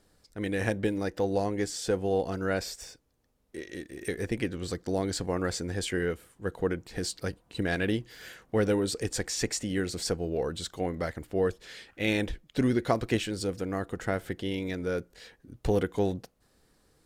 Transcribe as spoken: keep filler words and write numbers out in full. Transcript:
I mean, it had been like the longest civil unrest. It, it, I think it was like the longest civil unrest in the history of recorded his like humanity, where there was, it's like sixty years of civil war just going back and forth. And through the complications of the narco trafficking and the political